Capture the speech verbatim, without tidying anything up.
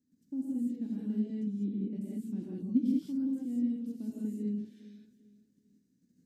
sind für alle, die im ersten Fall nicht kommerziell nutzbar sind.